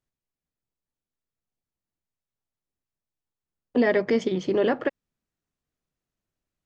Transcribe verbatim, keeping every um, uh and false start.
Claro que sí, si no la